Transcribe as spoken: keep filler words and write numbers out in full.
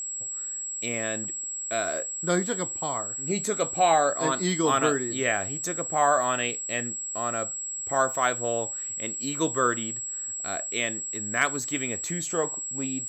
and uh, no, he took a par. He took a par on an eagle on birdied. A, yeah, he took a par on a and on a par five hole and eagle birdied, uh, and and that was giving a two stroke lead